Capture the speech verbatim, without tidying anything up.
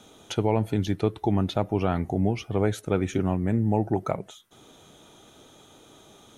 Potser volen fins i tot començar a posar en comú serveis tradicionalment molt locals.